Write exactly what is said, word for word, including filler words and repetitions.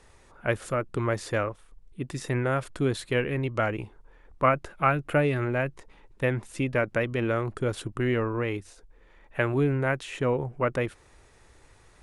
I thought to myself, it is enough to scare anybody, but I'll try and let them see that I belong to a superior race, and will not show what I